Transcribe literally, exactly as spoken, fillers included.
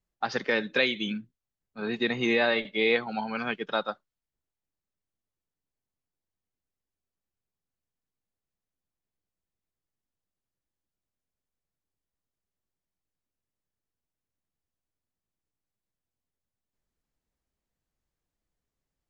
acerca del trading. No sé si tienes idea de qué es o más o menos de qué trata.